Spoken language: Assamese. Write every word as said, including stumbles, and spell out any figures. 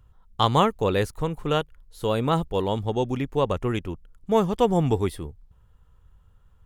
আমাৰ কলেজখন খোলাত ছয় মাহ পলম হ'ব বুলি পোৱা বাতৰিটোত মই হতভম্ব হৈছোঁ।